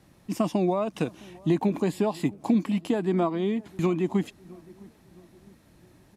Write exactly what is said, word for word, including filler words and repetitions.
mille cinq cents watts, les compresseurs c'est compliqué à démarrer, ils ont des coefficients